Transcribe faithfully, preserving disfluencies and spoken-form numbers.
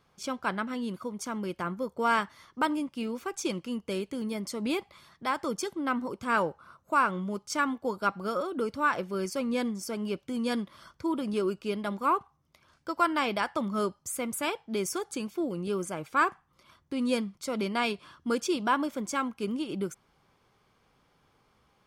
Trong cả năm hai nghìn không trăm mười tám vừa qua, Ban Nghiên cứu Phát triển Kinh tế Tư nhân cho biết đã tổ chức năm hội thảo, khoảng một trăm cuộc gặp gỡ đối thoại với doanh nhân, doanh nghiệp tư nhân, thu được nhiều ý kiến đóng góp. Cơ quan này đã tổng hợp, xem xét, đề xuất chính phủ nhiều giải pháp. Tuy nhiên, cho đến nay, mới chỉ ba mươi phần trăm kiến nghị được